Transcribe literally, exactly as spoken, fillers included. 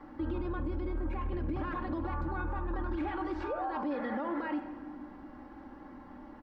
Be getting my dividends and stacking a bit. Gotta go back to where I'm from to mentally handle this shit. Cause I've been to nobody.